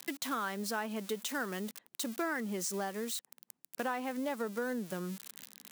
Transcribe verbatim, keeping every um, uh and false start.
times I had determined to burn his letters, but I have never burned them.